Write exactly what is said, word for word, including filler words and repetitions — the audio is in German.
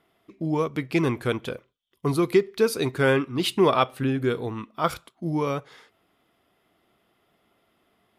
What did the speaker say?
Uhr beginnen könnte. Und so gibt es in Köln nicht nur Abflüge um acht Uhr,